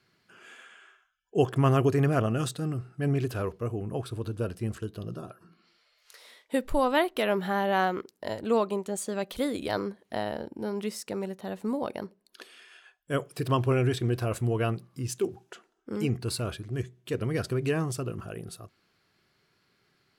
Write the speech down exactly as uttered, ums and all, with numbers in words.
Och man har gått in i Mellanöstern med en militär operation och också fått ett väldigt inflytande där. Hur påverkar de här äh, lågintensiva krigen äh, den ryska militära förmågan? Ja, tittar man på den ryska militära förmågan i stort, mm. inte särskilt mycket. De är ganska begränsade, de här insatserna.